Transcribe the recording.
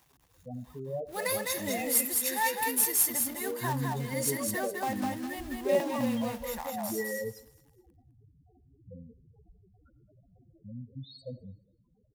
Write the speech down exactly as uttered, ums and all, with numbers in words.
When introduced, this track consisted of new challenges and built by London Railway Workshops. Yes.